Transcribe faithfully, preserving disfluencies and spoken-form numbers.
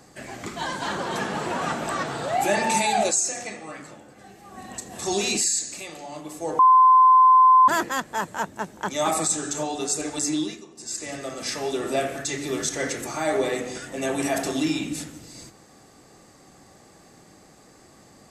Then came the second wrinkle. Police came along before the officer told us that it was illegal to stand on the shoulder of that particular stretch of highway and that we'd have to leave.